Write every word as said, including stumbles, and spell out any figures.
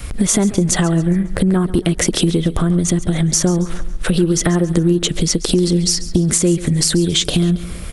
The sentence, however, could not be executed upon Mazeppa himself, for he was out of the reach of his accusers, being safe in the Swedish camp.